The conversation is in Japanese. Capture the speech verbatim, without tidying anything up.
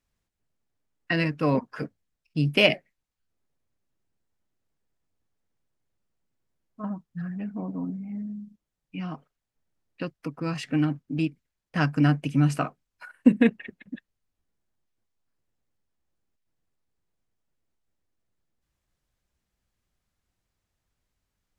ありがとう。く聞いて、あ、なるほどね。いや、ちょっと詳しくなりたくなってきました。